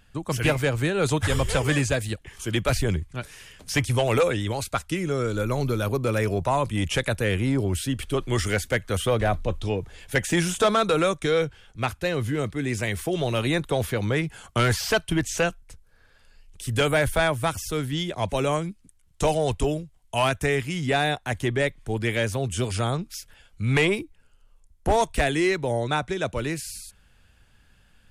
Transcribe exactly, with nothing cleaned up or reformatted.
Comme c'est Pierre les... Verville, eux autres, ils aiment observer les avions. C'est des passionnés. Ouais. C'est qu'ils vont là, ils vont se parquer là, le long de la route de l'aéroport, puis ils checkent atterrir aussi, puis tout. Moi, je respecte ça, regarde, pas de trouble. Fait que c'est justement de là que Martin a vu un peu les infos, mais on n'a rien de confirmé. Un sept huit sept qui devait faire Varsovie en Pologne, Toronto, a atterri hier à Québec pour des raisons d'urgence, mais pas calibre. On a appelé la police.